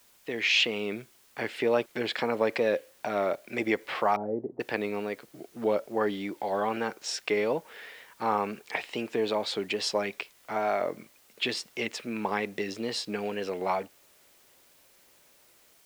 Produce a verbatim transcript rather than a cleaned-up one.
there's shame. I feel like there's kind of like a uh, maybe a pride, depending on like what where you are on that scale. Um, I think there's also just like um, just it's my business. No one is allowed